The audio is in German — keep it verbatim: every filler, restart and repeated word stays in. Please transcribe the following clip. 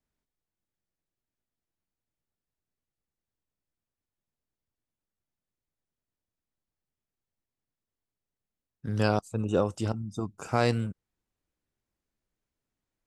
Ja, finde ich auch. Die haben so kein,